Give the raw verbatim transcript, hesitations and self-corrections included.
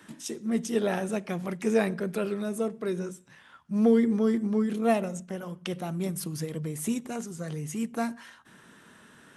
Me chilas acá porque se va a encontrar unas sorpresas muy, muy, muy raras, pero que también su cervecita, su salecita,